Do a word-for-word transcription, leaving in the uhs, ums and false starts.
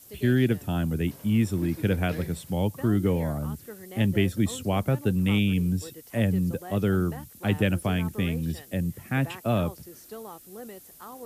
period of time where they easily could have had like a small crew go on and basically swap out the names and other identifying things and patch up